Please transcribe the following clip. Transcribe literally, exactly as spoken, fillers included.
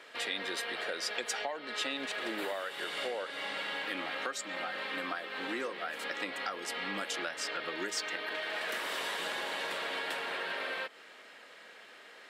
changes, because it's hard to change who you are at your core. In my personal life and in my real life, I think I was much less of a risk taker.